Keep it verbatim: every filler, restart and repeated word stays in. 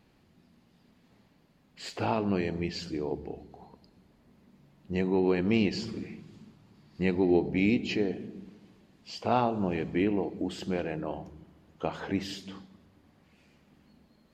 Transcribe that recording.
Stalno je mislio o Bogu. Njegovo je misli, njegovo biće stalno je bilo usmjereno ka Hristu.